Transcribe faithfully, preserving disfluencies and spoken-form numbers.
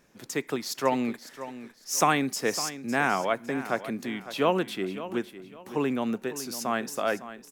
particularly strong, strong scientist now. I think I can do geology with pulling on the bits of science that I